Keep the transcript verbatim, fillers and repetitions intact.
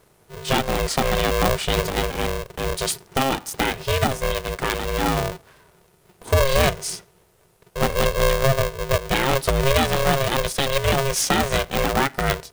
juggling so many emotions and, and, and just thoughts that he doesn't even kind of know who he is. When, when, when you really get down to it, he doesn't really understand, even though he says it in the records,